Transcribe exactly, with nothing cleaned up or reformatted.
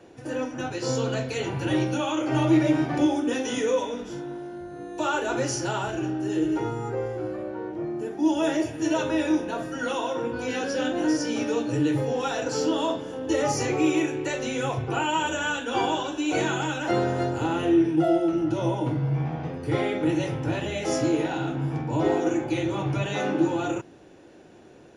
Era una vez sola que el traidor no vive impune, Dios, para besarte. Demuéstrame una flor que haya nacido del esfuerzo de seguirte, Dios, para no odiar al mundo que me desprecia porque no aprendo a